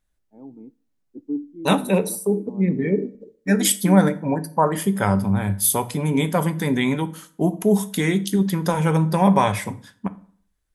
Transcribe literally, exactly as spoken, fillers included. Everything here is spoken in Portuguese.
realmente. Depois Não, que eu surpreendeu. Eles tinham um elenco muito qualificado, né? Só que ninguém estava entendendo o porquê que o time estava jogando tão abaixo.